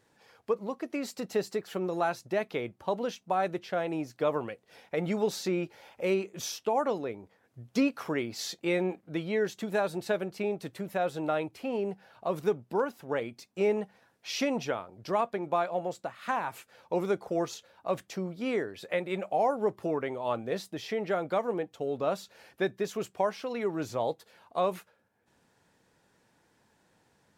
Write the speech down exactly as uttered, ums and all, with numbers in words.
But look at these statistics from the last decade published by the Chinese government, and you will see a startling decrease in the years two thousand seventeen to two thousand nineteen of the birth rate in Xinjiang, dropping by almost a half over the course of two years. And in our reporting on this, the Xinjiang government told us that this was partially a result of